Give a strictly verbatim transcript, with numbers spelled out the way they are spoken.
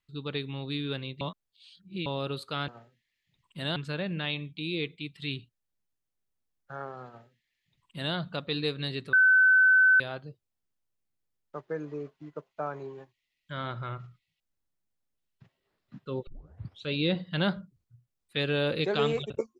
उसके ऊपर एक मूवी भी बनी थी, और उसका हाँ है ना आंसर है नाइनटी एट्टी थ्री। हाँ। है ना, कपिल देव ने जितवा, याद है। कपिल देव की कप्तानी में। हाँ हाँ। तो सही है है ना। फिर एक काम चलिए कर,